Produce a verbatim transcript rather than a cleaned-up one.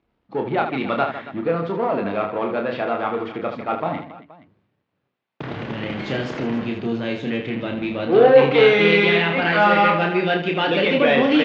को भी आपके लिए बता। यू कैन ऑल्सो क्रॉल, अगर आप क्रॉल करते हैं शायद आप यहाँ पे कुछ पिकअप्स निकाल पाए। Just don't give those isolated one v one। Okay, यहाँ पर isolated one v one की बात करेंगे, but धोनी